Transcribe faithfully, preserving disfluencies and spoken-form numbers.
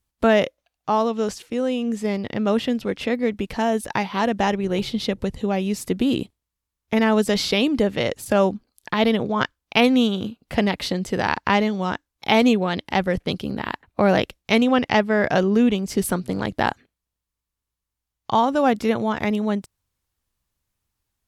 But all of those feelings and emotions were triggered because I had a bad relationship with who I used to be. And I was ashamed of it. So I didn't want any connection to that. I didn't want anyone ever thinking that, or like anyone ever alluding to something like that. Although I didn't want anyone